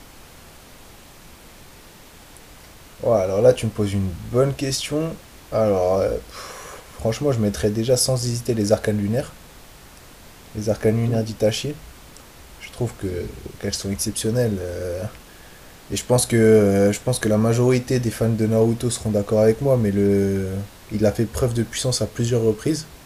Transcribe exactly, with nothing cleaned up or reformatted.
Ouais, alors là, tu me poses une bonne question. Alors, euh, pff, franchement, je mettrais déjà sans hésiter les arcanes lunaires. Les arcanes lunaires d'Itachi. Je trouve que qu'elles sont exceptionnelles. euh, Et je pense que euh, je pense que la majorité des fans de Naruto seront d'accord avec moi, mais le il a fait preuve de puissance à plusieurs reprises.